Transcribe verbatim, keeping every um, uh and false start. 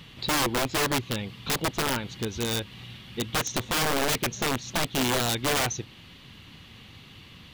Two, rinse everything a couple times, because uh, it gets to finally making some stinky uh, gas.